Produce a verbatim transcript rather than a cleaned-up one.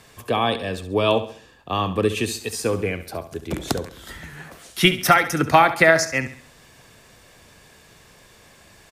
guy as well. Um, but it's just, it's so damn tough to do. So keep tight to the podcast and